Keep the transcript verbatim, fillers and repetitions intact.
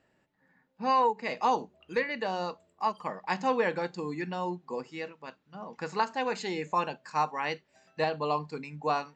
Okay. Oh, literally the okay. I thought we were going to, you know, go here, but no. Because last time we actually found a cup, right? That belonged to Ningguang.